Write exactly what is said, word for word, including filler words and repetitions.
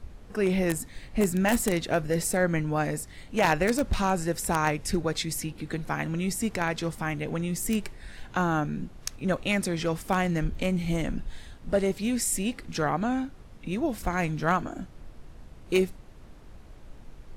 his his message of this sermon was, yeah, there's a positive side to what you seek, you can find. When you seek God, you'll find it. When you seek, um, you know, answers, you'll find them in him. But if you seek drama, you will find drama. If